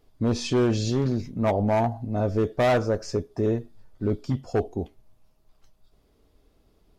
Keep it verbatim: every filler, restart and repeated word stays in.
Monsieur Gillenormand n'avait pas accepté le quiproquo.